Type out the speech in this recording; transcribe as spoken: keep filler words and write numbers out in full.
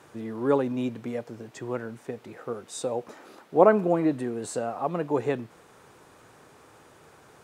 You really need to be up to the two hundred fifty hertz. So what I'm going to do is uh, I'm going to go ahead and